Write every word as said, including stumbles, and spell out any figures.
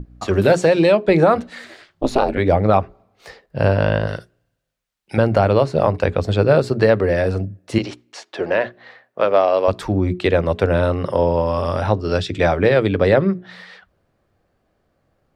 Ser du deg selv le opp, ikke sant? Og så er du i gang da. Eh, men der og da så ante jeg hva som skjedde, så det ble en sånn drittturné. Og jeg var, var to uker igjen av turneen, og jeg hadde det skikkelig jævlig, og ville bare hjem.